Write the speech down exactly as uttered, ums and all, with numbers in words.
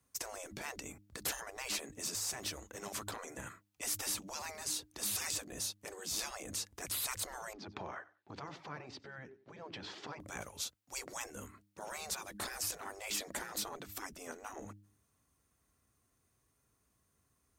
constantly impending, determination is essential in overcoming them. It's this willingness, decisiveness, and resilience that sets Marines apart. With our fighting spirit, we don't just fight battles, we win them. Marines are the constant our nation counts on to fight the unknown.